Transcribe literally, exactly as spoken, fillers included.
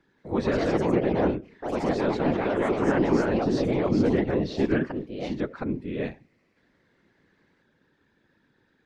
고세앗을 보내면 고세앗은 하나님을 아는 지식이 없는 현실을 지적한 뒤에